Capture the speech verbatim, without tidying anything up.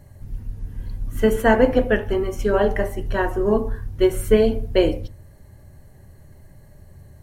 Se sabe que perteneció al cacicazgo de Cpech.